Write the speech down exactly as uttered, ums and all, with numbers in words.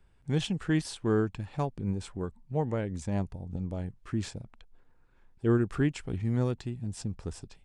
The mission priests were to help in this work more by example than by precept. They were to preach by humility and simplicity.